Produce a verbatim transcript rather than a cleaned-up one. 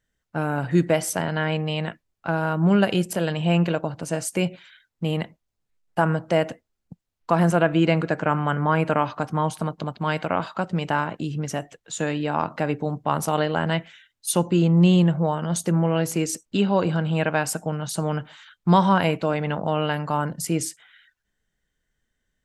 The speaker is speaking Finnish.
äh, hypessä ja näin, niin äh, mulle itselleni henkilökohtaisesti niin tämmöitteet kaksisataaviisikymmentä gramman maitorahkat, maustamattomat maitorahkat, mitä ihmiset söi ja kävi pumppaan salilla ja näin, sopii niin huonosti. Mulla oli siis iho ihan hirveässä kunnossa, mun maha ei toiminut ollenkaan. Siis